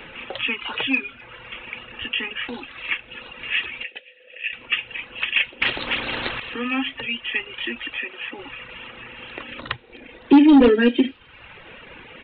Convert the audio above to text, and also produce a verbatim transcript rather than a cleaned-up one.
Drink for Q to drink food. Romans three twenty-two to twenty-four. Even the righteous